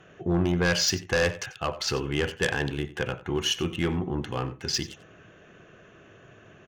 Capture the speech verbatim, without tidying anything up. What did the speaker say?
Universität, absolvierte ein Literaturstudium und wandte sich